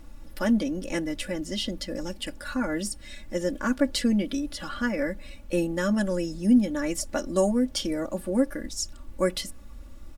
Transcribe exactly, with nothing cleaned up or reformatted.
funding and the transition to electric cars as an opportunity to hire a nominally unionized but lower tier of workers, or to